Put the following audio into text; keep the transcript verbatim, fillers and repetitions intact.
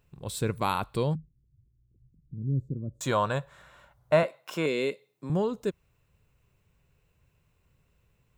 osservato, la mia osservazione è che molte